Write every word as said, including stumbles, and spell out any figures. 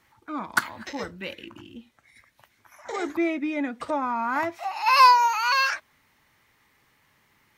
Oh, poor baby. Poor baby in a cough.